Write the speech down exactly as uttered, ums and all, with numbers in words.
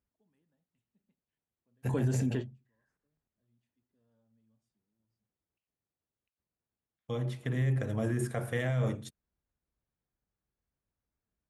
Coisa assim que a gente pode crer, cara. Mas esse café,